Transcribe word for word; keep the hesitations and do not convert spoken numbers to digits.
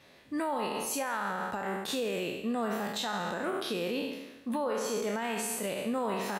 Noi siamo parrucchieri, noi facciamo parrucchieri, voi siete maestre, noi facciamo